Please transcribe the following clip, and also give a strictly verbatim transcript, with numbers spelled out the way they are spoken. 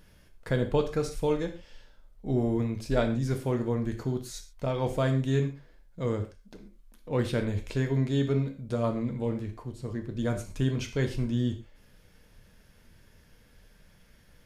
keine Podcast-Folge. Und ja, in dieser Folge wollen wir kurz darauf eingehen, äh, euch eine Erklärung geben. Dann wollen wir kurz noch über die ganzen Themen sprechen, die